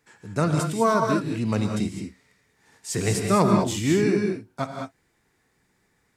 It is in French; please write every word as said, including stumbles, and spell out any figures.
dans l'histoire de l'humanité. C'est l'instant où Dieu a